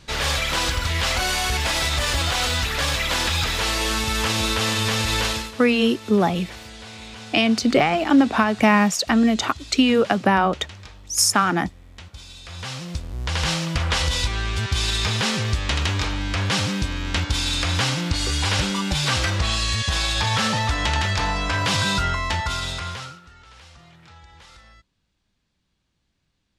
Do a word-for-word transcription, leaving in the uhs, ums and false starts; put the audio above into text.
Free life. And today on the podcast, I'm going to talk to you about sauna.